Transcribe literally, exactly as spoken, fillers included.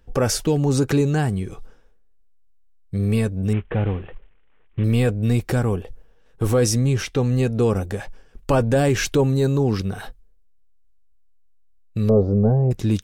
простому заклинанию. Медный король, медный король, возьми, что мне дорого, подай, что мне нужно. Но знает ли